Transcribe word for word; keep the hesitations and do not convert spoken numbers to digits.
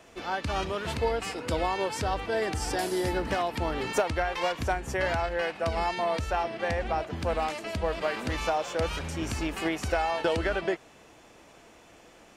Icon Motorsports at Del Amo South Bay in San Diego, California. What's up guys, Web Stunts here, out here at Del Amo South Bay, about to put on some sport bike freestyle shows for T C Freestyle. So we got a big